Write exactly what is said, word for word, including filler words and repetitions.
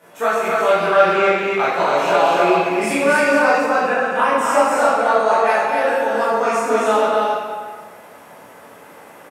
Trusty plugs around here, I call it Shaw. You see, when I use my plug, nine sucks up and I'm like that.